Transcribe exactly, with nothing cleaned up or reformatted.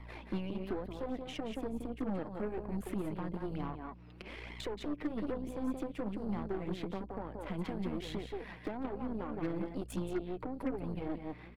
已于昨天率先接种了辉瑞公司研发的疫苗。首批可以优先接种疫苗的人士包括残障人士、养老院老人以及工作人员。